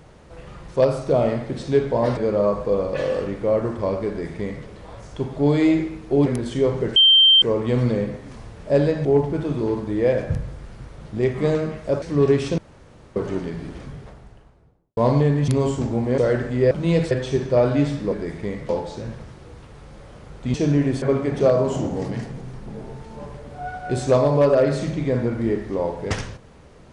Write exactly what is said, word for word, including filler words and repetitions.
First time पिछले पाँच अगर आप रिकॉर्ड उठा के देखें तो कोई और मिनिस्ट्री ऑफ पेट्रोलियम ने एल एन बोर्ड पे तो जोर दिया है लेकिन एक्सप्लोरेशन जो ले दी तो हमने तीनों सूबों में गाइड किया अपनी एक छतालीस ब्लॉक देखें बॉक्स हैं तीसरी डिसेंबर के चारों सूबों में इस्लामाबाद आई सी टी के अंदर भी एक ब्लॉक है।